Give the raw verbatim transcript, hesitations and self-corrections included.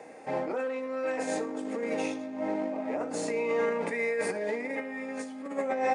learning lessons preached by unseen peers and inspiration.